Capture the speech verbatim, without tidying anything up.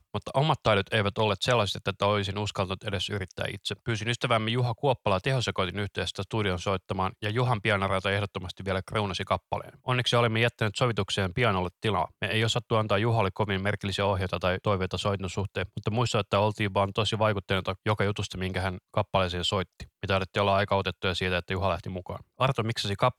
mutta omat taidot eivät olleet sellaiset, että olisin uskaltanut edes yrittää itse. Pyysin ystävämme Juha Kuoppalaa tehosekoitin yhteydessä studion soittamaan, ja Juhan pianarauta ehdottomasti vielä kruunasi kappaleen. Onneksi olemme jättäneet sovitukseen pianolle tilaa. Me ei osattu antaa Juhalle kovin merkillisiä ohjeita tai toiveita soiton suhteen, mutta muista, että oltiin vaan tosi vaikuttuneita joka jutusta, minkä hän kappaleeseen soitti. Me taidettiin olla aika otettuja siitä, että Juha lähti mukaan. Arto miksasi kappaleeseen